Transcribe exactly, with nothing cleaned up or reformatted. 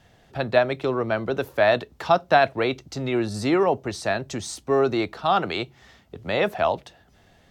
Pandemic, you'll remember the Fed cut that rate to near zero percent to spur the economy. It may have helped.